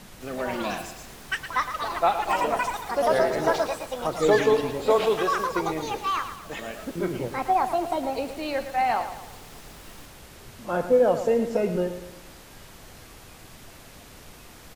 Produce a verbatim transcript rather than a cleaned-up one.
They're wearing masks. Social, social distancing ninja. Right. I fail, same segment. A C or fail? I fail, same segment.